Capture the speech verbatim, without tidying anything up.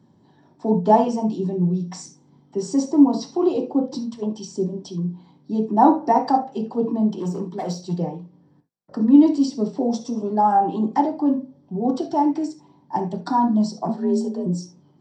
For days and even weeks, the system was fully equipped in twenty seventeen, yet no backup equipment is in place today. Communities were forced to rely on inadequate water tankers and the kindness of residents.